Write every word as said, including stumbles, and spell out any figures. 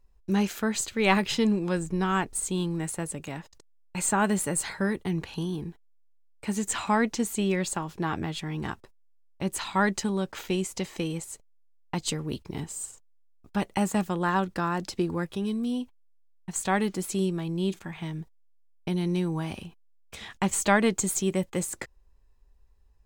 My first reaction was not seeing this as a gift. I saw this as hurt and pain, because it's hard to see yourself not measuring up. It's hard to look face to face at your weakness. But as I've allowed God to be working in me, I've started to see my need for Him in a new way. I've started to see that this